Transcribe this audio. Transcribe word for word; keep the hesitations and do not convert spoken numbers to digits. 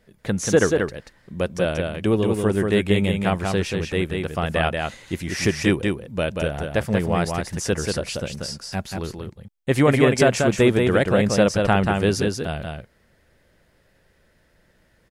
consider, consider it, it, but, but uh, do a little, do a further, further digging and conversation with David, David to find, to find out if you should, should do it. But, but uh, definitely, definitely wise, wise to consider, consider such things. things. Absolutely. Absolutely. If you want to get in touch with David directly and set up a time to visit, uh,